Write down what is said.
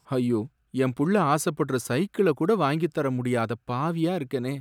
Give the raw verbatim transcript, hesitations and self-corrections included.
ஐயோ! என் புள்ள ஆசப்படுற சைக்கிள கூட வாங்கித் தர முடியாத பாவியா இருக்கேனே!